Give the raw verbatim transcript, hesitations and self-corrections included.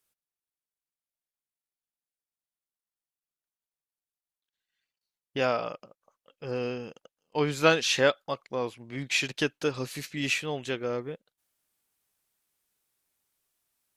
Ya e, o yüzden şey yapmak lazım. Büyük şirkette hafif bir işin olacak abi.